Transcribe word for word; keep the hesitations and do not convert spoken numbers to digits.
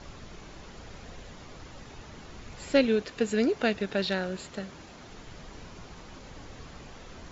салют позвони папе пожалуйста